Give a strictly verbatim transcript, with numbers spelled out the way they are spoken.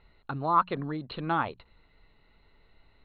Unlock and read tonight.